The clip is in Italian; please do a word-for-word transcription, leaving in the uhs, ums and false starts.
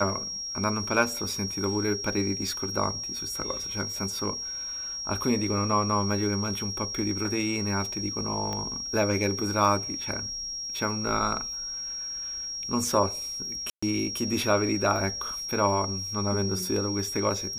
andando in palestra ho sentito pure pareri discordanti su sta cosa, cioè nel senso alcuni dicono no, no, meglio che mangi un po' più di proteine, altri dicono leva i carboidrati, cioè c'è una... non so chi, chi dice la verità, ecco, però non avendo studiato queste cose